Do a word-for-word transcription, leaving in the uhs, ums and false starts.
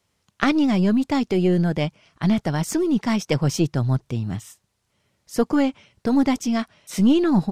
兄が読みたいというので、あなたはすぐに返してほしいと思っています。そこへ友達が次の